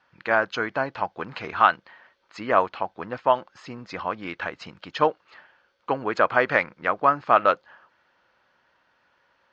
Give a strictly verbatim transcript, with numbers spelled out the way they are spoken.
嘅最低託管期限，只有託管一方先至可以提前結束。工會就批評有關法律